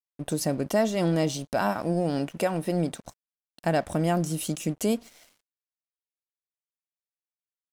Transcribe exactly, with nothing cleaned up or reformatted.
auto-sabotage et on n'agit pas, ou en tout cas on fait demi-tour. À la première difficulté,